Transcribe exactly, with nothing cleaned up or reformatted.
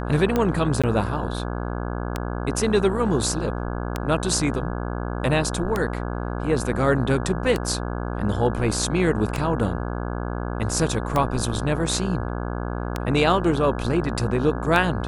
And if anyone comes into the house, it's into the room he'll slip, not to see them. And as to work, he has the garden dug to bits, and the whole place smeared with cow dung, and such a crop as was never seen. And the alders all plaited till they look grand,